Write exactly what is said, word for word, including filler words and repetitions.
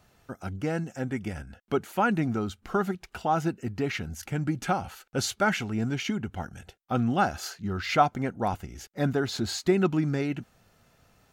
again and again. But finding those perfect closet additions can be tough, especially in the shoe department, unless you're shopping at Rothy's and their sustainably made